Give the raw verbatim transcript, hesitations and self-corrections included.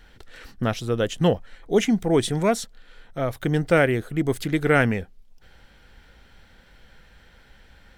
наша задача. Но очень просим вас в комментариях, либо в Телеграме,